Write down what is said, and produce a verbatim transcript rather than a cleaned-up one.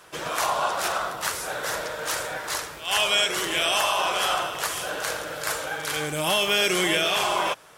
Ave Ruya, Ave Ruya.